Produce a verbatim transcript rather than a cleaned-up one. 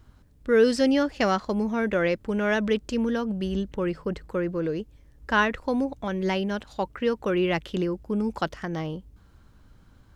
প্ৰয়োজনীয় সেৱাসমূহৰ দৰে পুনৰাবৃত্তিমূলক বিল পৰিশোধ কৰিবলৈ কাৰ্ডসমূহ অনলাইনত সক্ৰিয় কৰি ৰাখিলেও কোনো কথা নাই।